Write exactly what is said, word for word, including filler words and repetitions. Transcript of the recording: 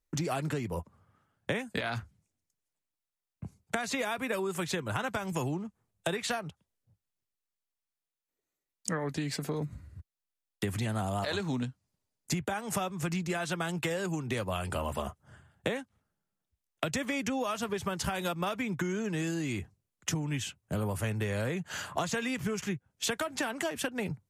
de angriber. Eh? Ja. Der ser Abby derude for eksempel. Han er bange for hunde. Er det ikke sandt? Jo, de er ikke så fede. Det er fordi, han har araber. Alle hunde. De er bange for dem, fordi de har så mange gadehunde der, hvor han kommer fra. Eh? Og det ved du også, hvis man trænger dem op i en gyde nede i Tunis, eller hvor fanden det er, ikke? Og så lige pludselig, så går den til angreb, sådan en.